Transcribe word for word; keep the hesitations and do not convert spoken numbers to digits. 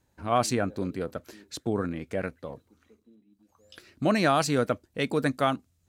asiantuntijoita, Spurni kertoo. Monia asioita ei kuitenkaan